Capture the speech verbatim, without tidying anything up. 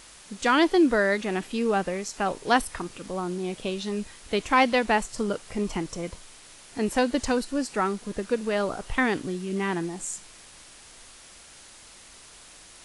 If Jonathan Burge and a few others felt less comfortable on the occasion, they tried their best to look contented, and so the toast was drunk with a goodwill apparently unanimous.